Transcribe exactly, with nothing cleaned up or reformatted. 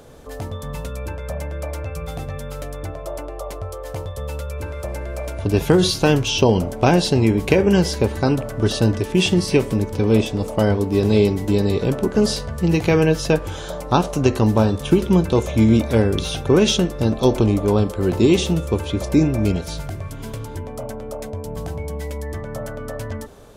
For the first time shown, BIOS and U V cabinets have one hundred percent efficiency of inactivation of viral D N A and D N A applicants in the cabinet cell after the combined treatment of U V air recirculation and open U V lamp irradiation for fifteen minutes.